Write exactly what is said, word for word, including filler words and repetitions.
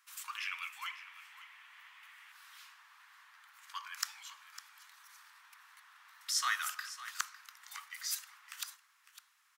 Fate ce per voi. Fate il famoso. Psyduck. Psyduck. due X.